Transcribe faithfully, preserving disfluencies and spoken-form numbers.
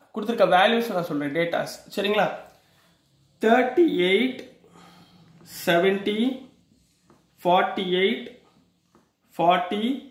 கொடுத்துருக்க வேல்யூஸ் நான் சொல்கிறேன், டேட்டாஸ் சரிங்களா. Thirty eight seventy forty eight forty